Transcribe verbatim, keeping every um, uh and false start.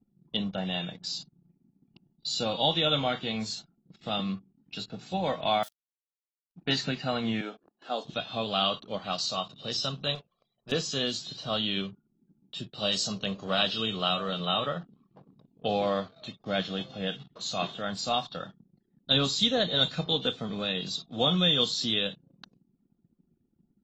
in Dynamics. So all the other markings from just before are basically telling you how, how loud or how soft to play something. This is to tell you to play something gradually louder and louder, or to gradually play it softer and softer. Now you'll see that in a couple of different ways. One way you'll see it